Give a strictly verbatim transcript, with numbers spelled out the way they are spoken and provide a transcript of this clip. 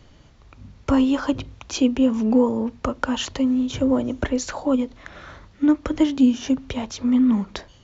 поехать тебе в голову пока что ничего не происходит ну подожди еще пять минут